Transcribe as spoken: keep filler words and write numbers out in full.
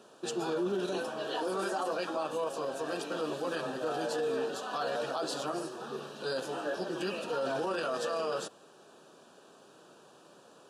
Vi skulle udnytte det. Jeg ved ikke, arbejde rigtig meget for at få vendspillerne hurtigt, end vi gør det til generelt sæsonen. Få gruppen dybt hurtigere, og så